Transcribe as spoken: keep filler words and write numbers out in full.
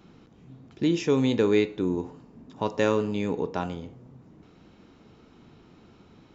Please Show Me The Way to Hotel New Otani